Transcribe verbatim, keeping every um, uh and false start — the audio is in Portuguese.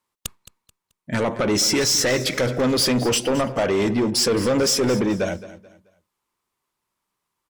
Ela parecia cética quando se encostou na parede, observando a celebridade.